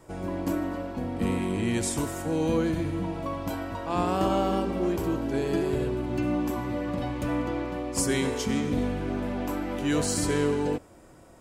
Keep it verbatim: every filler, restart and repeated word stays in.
Isso foi há muito tempo. Senti que o seu